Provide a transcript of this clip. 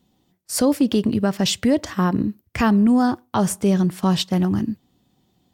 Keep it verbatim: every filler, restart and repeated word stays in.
Sophie gegenüber verspürt haben, kam nur aus deren Vorstellungen.